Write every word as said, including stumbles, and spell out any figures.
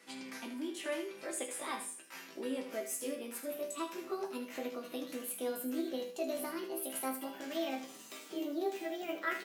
And we train for success. We equip students with the technical and critical thinking skills needed to design a successful career. Your new career in architecture